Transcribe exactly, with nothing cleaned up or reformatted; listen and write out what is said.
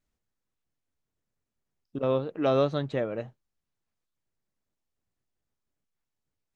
Los, los dos son chéveres.